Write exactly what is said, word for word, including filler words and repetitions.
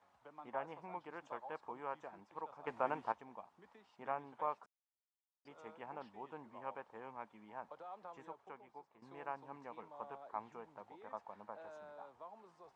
이란이 핵무기를 절대 보유하지 않도록 하겠다는 다짐과 이란과 이 제기하는 모든 위협에 대응하기 위한 지속적이고 긴밀한 협력을 거듭 강조했다고 백악관은 밝혔습니다.